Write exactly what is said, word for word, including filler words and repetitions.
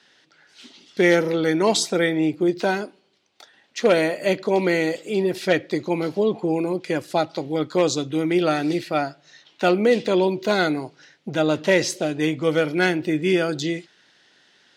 per le nostre iniquità, cioè è come, in effetti, come qualcuno che ha fatto qualcosa duemila anni fa, talmente lontano dalla testa dei governanti di oggi,